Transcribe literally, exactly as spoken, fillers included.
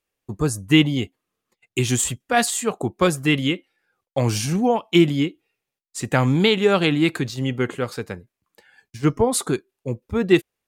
au poste d'ailier. Et je suis pas sûr qu'au poste d'ailier, en jouant ailier, c'est un meilleur ailier que Jimmy Butler cette année. Je pense qu'on peut défendre